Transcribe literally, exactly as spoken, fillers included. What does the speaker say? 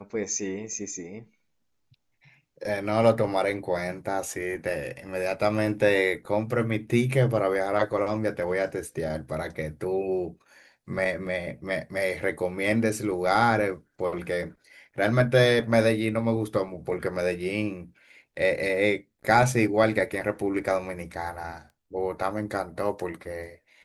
Pues sí, sí, sí. Eh, no lo tomaré en cuenta, sí, te, inmediatamente compre mi ticket para viajar a Colombia, te voy a testear para que tú me, me, me, me recomiendes lugares, porque realmente Medellín no me gustó mucho, porque Medellín eh, eh, es casi igual que aquí en República Dominicana. Bogotá me encantó porque